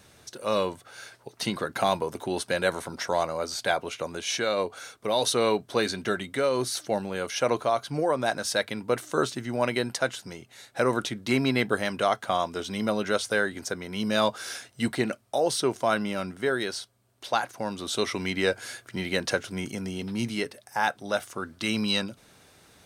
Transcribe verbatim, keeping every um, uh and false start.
of well, Teen Crud Combo, the coolest band ever from Toronto, as established on this show, but also plays in Dirty Ghosts, formerly of Shuttlecocks. More on that in a second, but first, if you want to get in touch with me, head over to damien abraham dot com. There's an email address there. You can send me an email. You can also find me on various platforms of social media if you need to get in touch with me in the immediate at Left for Damien